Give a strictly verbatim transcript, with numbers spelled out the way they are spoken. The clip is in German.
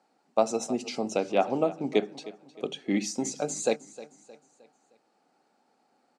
Was es nicht schon seit Jahrhunderten gibt, wird höchstens als Sekt